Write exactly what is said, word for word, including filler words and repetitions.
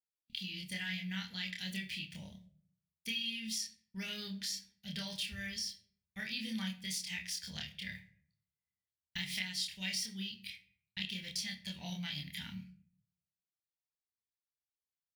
you that I am not like other people, thieves, rogues, adulterers, or even like this tax collector. I fast twice a week. I give a tenth of all my income.